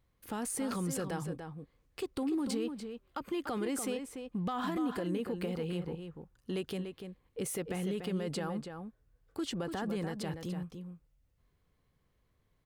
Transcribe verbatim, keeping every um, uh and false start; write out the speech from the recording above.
فاس سے غمزدہ ہوں کہ تم مجھے اپنے کمرے سے باہر نکلنے کو کہہ رہے ہو، لیکن اس سے پہلے کہ میں جاؤں کچھ بتا دینا چاہتی ہوں۔